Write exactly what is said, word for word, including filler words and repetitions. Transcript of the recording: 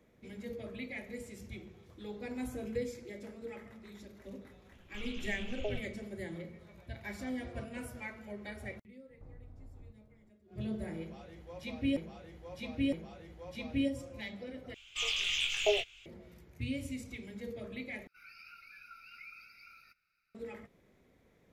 म्हणजे public address system, लोकांना संदेश याच्यामधून आपण देऊ शकतो आणि जॅमर पण याच्यामध्ये आहे. तर अशा ह्या पन्नास स्मार्ट मोटारसाठी व्हिडिओ रेकॉर्डिंगची सुविधा पण याच्यात उपलब्ध आहे. जीपीएस जीपीएस जीपीएस ट्रॅकर, पीए सिस्टीम म्हणजे पब्लिक